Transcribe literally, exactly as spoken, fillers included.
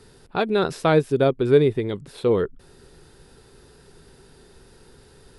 I've not sized it up as anything of the sort.